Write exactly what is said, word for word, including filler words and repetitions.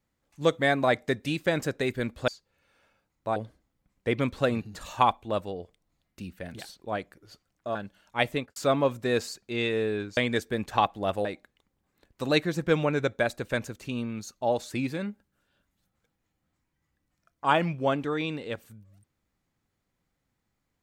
Look, man, like the defense that they've been playing, like, they've been playing mm-hmm. top level defense. Yeah. Like, uh, I think some of this is saying it's been top level. Like, the Lakers have been one of the best defensive teams all season. I'm wondering if